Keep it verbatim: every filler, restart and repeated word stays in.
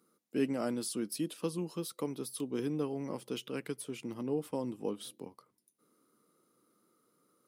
Wegen eines Suizidversuches kommt es zu Behinderungen auf der Strecke zwischen Hannover und Wolfsburg.